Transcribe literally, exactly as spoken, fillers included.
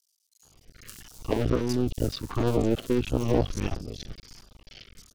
اما این کسب و کار باید خودشان راه بیاندازند.